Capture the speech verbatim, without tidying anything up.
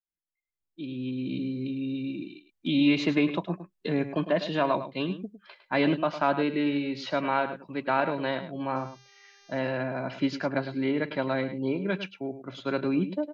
E, e esse evento é, acontece já lá há um tempo. Aí ano passado eles chamaram, convidaram, né, uma é, física brasileira, que ela é negra, tipo professora do I T A,